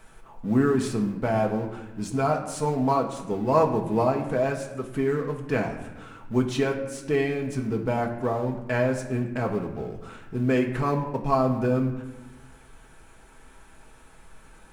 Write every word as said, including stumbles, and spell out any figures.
Wearisome battle is not so much the love of life as the fear of death, which yet stands in the background as inevitable, and may come upon them